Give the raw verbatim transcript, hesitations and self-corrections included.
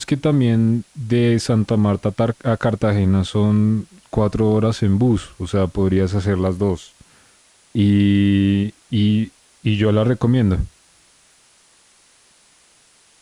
Es que también de Santa Marta a Cartagena son cuatro horas en bus, o sea, podrías hacer las dos. Y, y, y yo la recomiendo.